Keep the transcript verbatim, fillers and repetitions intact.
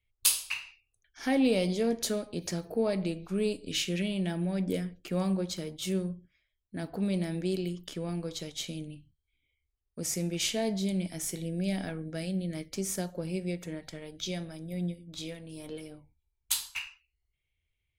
Hali ya joto itakuwa degree ishirini na moja kiwango cha juu na kumi na mbili kiwango cha chini. Usimbishaji ni asilimia arobaini na tisa, kwa hivyo tunatarajia manyunyu jioni ya leo.